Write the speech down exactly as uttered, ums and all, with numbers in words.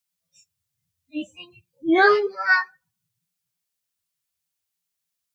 I think no more.